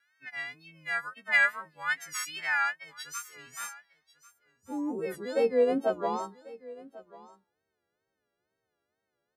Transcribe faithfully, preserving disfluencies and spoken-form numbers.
and you never, if I ever want to see that, it just is. Ooh, it really brings a raw.